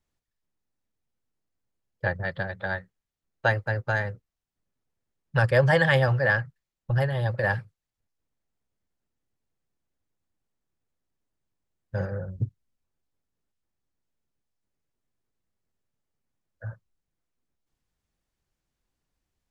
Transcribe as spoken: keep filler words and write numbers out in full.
Trời trời trời trời. Tan tan tan. Mà kiểu ông thấy nó hay không cái đã? Ông thấy nó hay không cái đã? Ờ,